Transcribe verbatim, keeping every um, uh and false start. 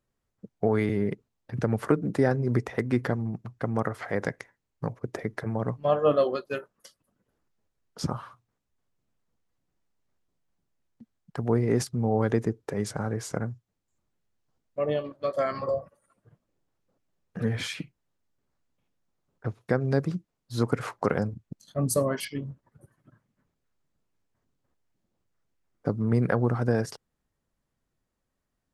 وانت المفروض يعني بتحج كم كم مرة في حياتك؟ المفروض تحج كم مرة؟ مرة لو قدر. صح. طب وايه اسم والدة عيسى عليه السلام؟ مريم ابنة عمران. ماشي. طب كم نبي ذكر في القرآن؟ خمسة وعشرين. طب مين أول واحدة